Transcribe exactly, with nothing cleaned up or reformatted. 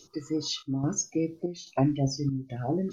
richtete sich maßgeblich an der synodalen